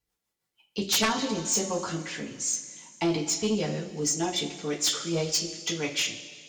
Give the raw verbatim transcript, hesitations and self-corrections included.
It charted in several countries, and its video was noted for its creative direction.